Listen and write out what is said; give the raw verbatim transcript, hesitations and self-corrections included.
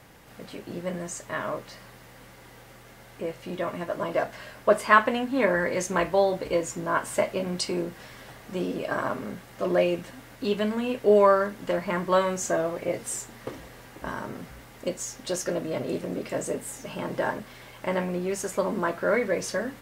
But you even this out if you don't have it lined up. What's happening here is my bulb is not set into the, um, the lathe evenly, or they're hand blown, so it's um, it's just going to be uneven because it's hand done. And I'm going to use this little micro eraser